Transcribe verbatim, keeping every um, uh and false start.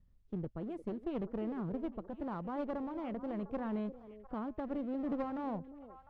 இந்த பையன் செல்ஃபி எடுக்கிறேன்னு அருவி பக்கத்துல அபாயகரமான இடத்துல நிக்கிறானே, கால் தவறி வீழ்ந்துடுவானோ?